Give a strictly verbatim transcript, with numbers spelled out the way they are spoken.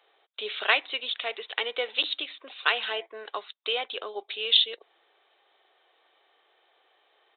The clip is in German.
Die Freizügigkeit ist eine der wichtigsten Freiheiten, auf der die Europäische